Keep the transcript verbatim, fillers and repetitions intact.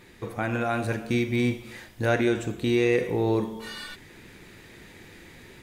तो final answer की भी जारी हो चुकी है और